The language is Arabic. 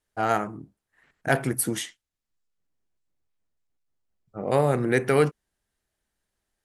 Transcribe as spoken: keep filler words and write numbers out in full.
آه. أكلة سوشي. اه من اللي انت قلت.